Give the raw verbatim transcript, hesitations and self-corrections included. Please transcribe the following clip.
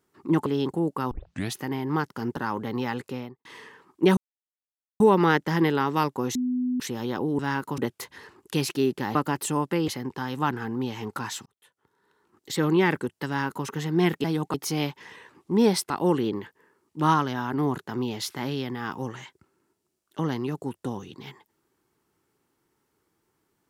jokliin kuukaudestäneen matkantrauden jälkeen, ja huomaa, että hänellä on valkoisia ja uuvääkodet. Keski-ikäinen katsoo peisen tai vanhan miehen kasvot. Se on järkyttävää, koska se merkki, joka itsee miestä olin, vaaleaa nuorta miestä ei enää ole. Olen joku toinen.